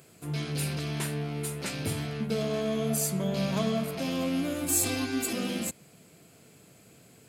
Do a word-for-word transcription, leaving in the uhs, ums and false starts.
Das macht alles unsere